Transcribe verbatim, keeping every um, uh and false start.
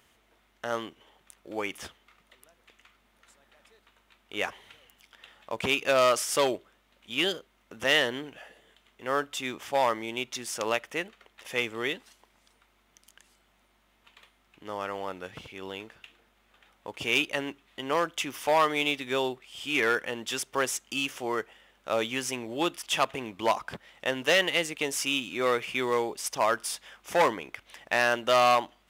and wait. Yeah. Okay, uh, so you then, in order to farm, you need to select it, favorite. No, I don't want the healing. Okay, and in order to farm, you need to go here and just press E for uh, using wood chopping block. And then, as you can see, your hero starts farming. And um,